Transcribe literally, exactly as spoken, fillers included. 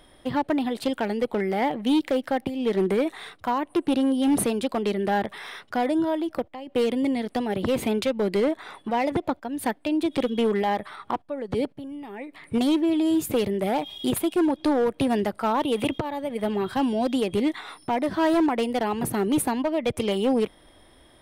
வளைகாப்பு நிகழ்ச்சியில் கலந்து கொள்ள வி கைகாட்டியில் இருந்து காட்டு பிரிங்கியம் சென்று கொண்டிருந்தார். கடுங்காலி கொட்டாய் பேருந்து நிறுத்தம் அருகே சென்றபோது வலது பக்கம் சட்டென்று திரும்பியுள்ளார். அப்பொழுது பின்னால் நெய்வேலியை சேர்ந்த இசைக்குமுத்து ஓட்டி வந்த கார் எதிர்பாராத விதமாக மோதியதில் படுகாயம் அடைந்த ராமசாமி சம்பவ இடத்திலேயே உயிர்